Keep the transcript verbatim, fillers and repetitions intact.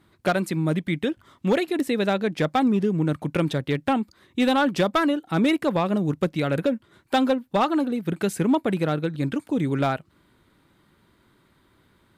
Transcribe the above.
Currency மதிப்பீட்டில் முறைகேடு செய்வதாக ஜப்பான் மீது முன்னர் குற்றம் சாட்டிய ட்ரம்ப், இதனால் ஜப்பானில் அமெரிக்க வாகன உற்பத்தியாளர்கள் தங்கள் வாகனங்களை விற்க சிரமப்படுகிறார்கள் என்றும் கூறியுள்ளார்.